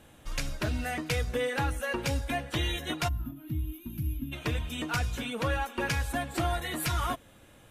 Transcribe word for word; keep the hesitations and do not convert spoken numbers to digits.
के बेरा से तू के चीज दिल की अच्छी होया करे से छोरी सा